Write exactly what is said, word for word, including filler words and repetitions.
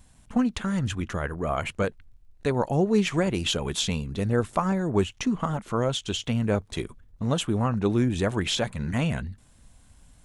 Twenty times we tried to rush, but they were always ready, so it seemed, and their fire was too hot for us to stand up to, unless we wanted to lose every second man.